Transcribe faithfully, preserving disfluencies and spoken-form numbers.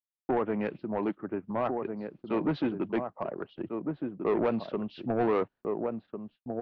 exporting it to more lucrative markets. It to so this is the big market. piracy. So this is the but when some smaller, but when some small